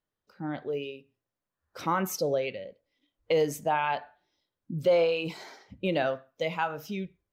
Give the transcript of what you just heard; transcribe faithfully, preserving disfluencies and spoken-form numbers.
currently constellated is that they, you know, they have a few